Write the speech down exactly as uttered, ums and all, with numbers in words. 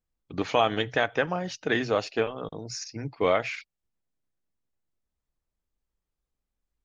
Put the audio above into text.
O do Flamengo tem até mais três, eu acho que é uns cinco, eu acho.